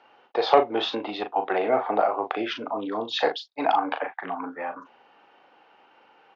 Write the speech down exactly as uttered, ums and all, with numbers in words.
Deshalb müssen diese Probleme von der Europäischen Union selbst in Angriff genommen werden.